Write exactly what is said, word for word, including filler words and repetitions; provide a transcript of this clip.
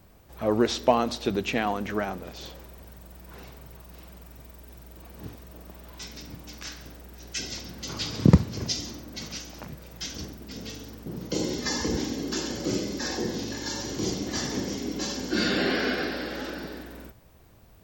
a response to the challenge around us.